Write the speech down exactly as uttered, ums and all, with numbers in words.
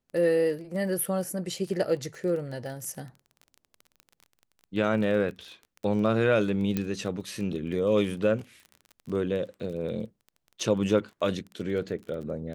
Ee, yine de sonrasında bir şekilde acıkıyorum nedense. Yani evet. Onlar herhalde midede çabuk sindiriliyor. O yüzden böyle e, çabucak acıktırıyor tekrardan yani.